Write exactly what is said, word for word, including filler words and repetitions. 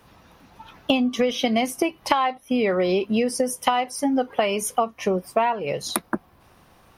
Intrinsic type theory uses types in the place of truth values.